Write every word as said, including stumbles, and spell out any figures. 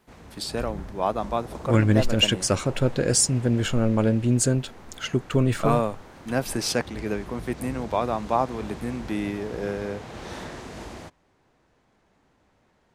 Wollen wir nicht ein Stück Sachertorte essen, wenn wir schon einmal in Wien sind? Schlug Toni vor. نفس الشكل كده بيكون في اتنين وبعاد عن بعض والاتنين بي